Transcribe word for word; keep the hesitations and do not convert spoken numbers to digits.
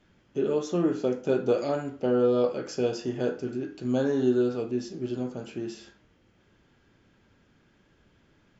IT also reflected the unparalleled access he had to the to many leaders of these regional countries